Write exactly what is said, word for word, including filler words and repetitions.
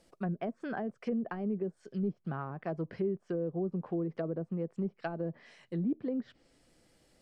beim Essen als Kind einiges nicht mag. Also Pilze, Rosenkohl, ich glaube, das sind jetzt nicht gerade Lieblings